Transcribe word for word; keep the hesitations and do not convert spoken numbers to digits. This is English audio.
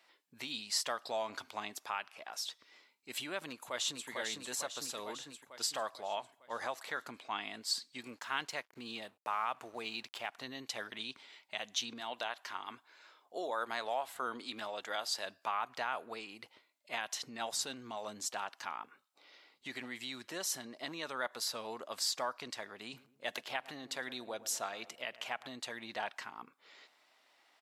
the Stark Law and Compliance podcast. If you have any questions any regarding questions, this questions, episode, questions, the questions, Stark Law, or healthcare compliance, you can contact me at bob wade captain integrity at gmail dot com or my law firm email address at bob dot wade at nelson mullins dot com. You can review this and any other episode of Stark Integrity at the Captain Integrity website at captain integrity dot com.